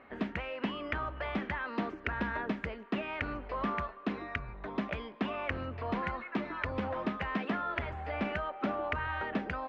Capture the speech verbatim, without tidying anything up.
Baby, no perdamos más el tiempo, el tiempo. Tu boca yo deseo probar, no